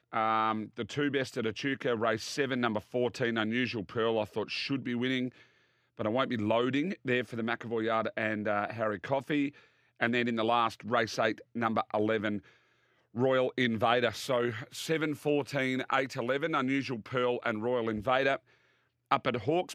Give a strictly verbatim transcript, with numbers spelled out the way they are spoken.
Um, the two best at Echuca, race seven, number fourteen, Unusual Pearl, I thought should be winning, but I won't be loading there for the McAvoy Yard and uh, Harry Coffey. And then in the last, race eight, number eleven, Royal Invader. So seven, fourteen, eight, eleven, Unusual Pearl and Royal Invader. Up at Hawke's